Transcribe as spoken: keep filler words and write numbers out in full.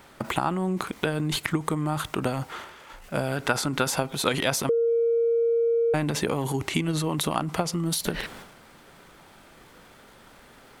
Planung äh, nicht klug gemacht oder äh, das und das hat es euch erst am sein, dass ihr eure Routine so und so anpassen müsstet?